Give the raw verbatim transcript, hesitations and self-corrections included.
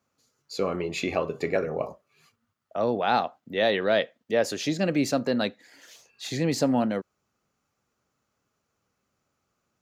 So, I mean, she held it together well. Oh, wow. Yeah, you're right. Yeah, so she's going to be something like, she's going to be someone to